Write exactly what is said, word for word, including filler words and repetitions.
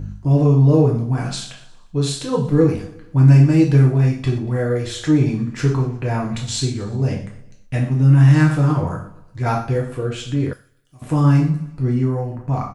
although low in the west, was still brilliant when they made their way to where a stream trickled down to Cedar Lake, and within a half hour got their first deer, a fine three-year-old buck.